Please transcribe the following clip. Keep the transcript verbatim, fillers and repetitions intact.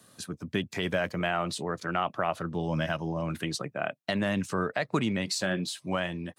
with the big payback amounts, or if they're not profitable and they have a loan, things like that. And then for equity makes sense when